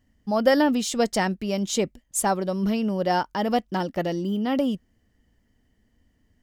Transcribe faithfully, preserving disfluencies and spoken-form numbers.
ಮೊದಲ ವಿಶ್ವ ಚಾಂಪಿಯನ್‌ಷಿಪ್ ಸಾವಿರದ ಒಂಬೈನೂರ ಅರವತ್ತ್ನಾಲ್ಕರಲ್ಲಿ ನಡೆಯಿತು.